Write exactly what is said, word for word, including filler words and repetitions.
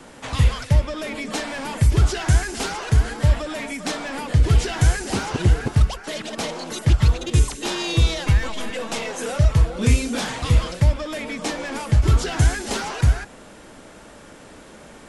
All the ladies in the house, put your hands up. All the ladies in the house, put your hands up. Keep your hands up. Lean back.